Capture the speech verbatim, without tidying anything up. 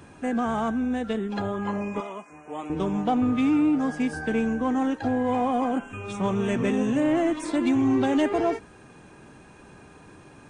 Le mamme del mondo, quando un bambino si stringono al cuore, sono le bellezze di un bene profondo.